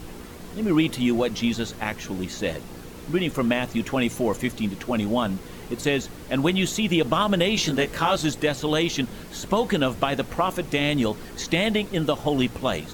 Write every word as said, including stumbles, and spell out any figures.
Let me read to you what Jesus actually said. Reading from Matthew twenty-four, fifteen to twenty-one, it says, "And when you see the abomination that causes desolation, spoken of by the prophet Daniel, standing in the holy place,